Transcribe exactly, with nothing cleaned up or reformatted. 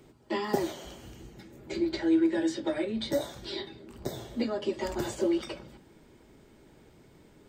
Dad. Can you tell you we got a sobriety check? Yeah. Be lucky if that lasts a week.